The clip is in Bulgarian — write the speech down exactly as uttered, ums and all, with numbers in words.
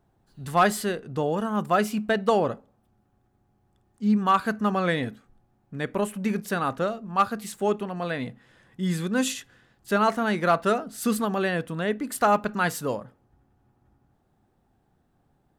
двайсет долара на двайсет и пет долара. И махат намалението. Не просто дигат цената, махат и своето намаление. И изведнъж цената на играта с намалението на Epic става петнайсет долара.